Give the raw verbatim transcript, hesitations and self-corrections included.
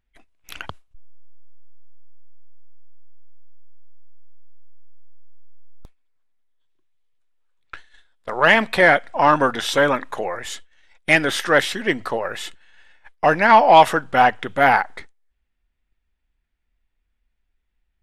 The Ramcat Armored Assailant course and the Stress Shooting course are now offered back to back.